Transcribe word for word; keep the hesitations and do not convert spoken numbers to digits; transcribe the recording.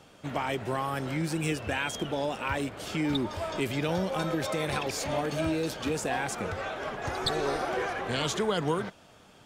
By Bron, using his basketball I Q. If you don't understand how smart he is, just ask him. Pass to Edward.